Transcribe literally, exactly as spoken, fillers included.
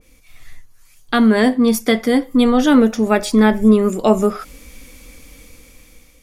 A my, niestety, nie możemy czuwać nad nim w owych